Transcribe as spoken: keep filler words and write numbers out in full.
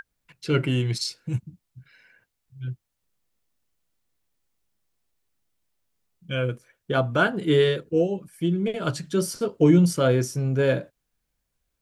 Çok iyiymiş. Evet. Ya ben e, o filmi açıkçası oyun sayesinde